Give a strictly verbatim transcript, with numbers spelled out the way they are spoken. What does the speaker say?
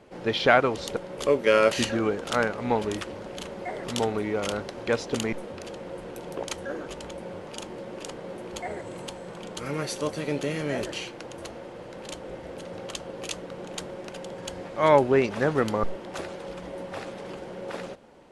the shadow stuff. Oh gosh. To do it. I, I'm only, I'm only uh, guesstimating. Why am I still taking damage? Oh wait, never mind.